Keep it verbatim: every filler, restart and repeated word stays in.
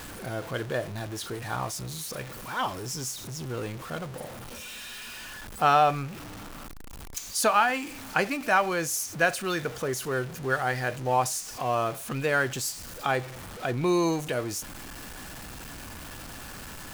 uh, quite a bit and had this great house. And it was just like, wow, this is this is really incredible. Um, so I I think that was that's really the place where where I had lost. Uh, from there, I just I I moved. I was